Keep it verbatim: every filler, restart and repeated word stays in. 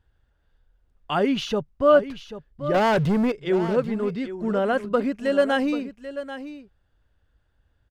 आईशपथ! याआधी मी एवढं विनोदी कुणालाच बघितलेलं नाही.